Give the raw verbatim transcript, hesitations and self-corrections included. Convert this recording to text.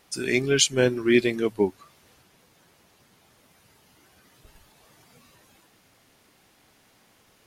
The Englishman reading a book.